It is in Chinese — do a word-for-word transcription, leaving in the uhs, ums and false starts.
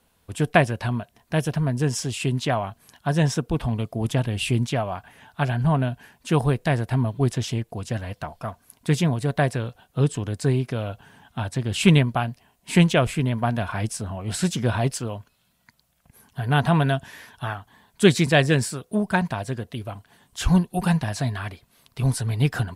我就带着他们，带着他们认识宣教啊，啊，认识不同的国家的宣教啊，啊，然后呢，就会带着他们为这些国家来祷告。最近我就带着儿组的这一个啊，这个训练班，宣教训练班的孩子哦，有十几个孩子哦，啊，那他们呢啊，最近在认识乌干达这个地方。请问乌干达在哪里？弟兄姊妹，你可能